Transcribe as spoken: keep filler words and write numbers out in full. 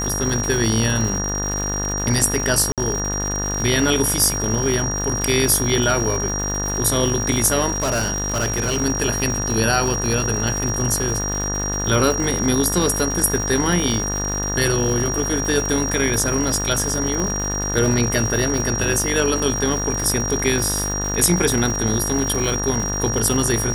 justamente veían, en este caso, veían algo físico, ¿no? Veían por qué subía el agua, o sea, lo utilizaban para, para que realmente la gente tuviera agua, tuviera drenaje. Entonces, la verdad me, me gusta bastante este tema, y pero yo creo que ahorita ya tengo que regresar a unas clases, amigo. Pero me encantaría, me encantaría seguir hablando del tema porque siento que es, es impresionante. Me gusta mucho hablar con, con personas de diferentes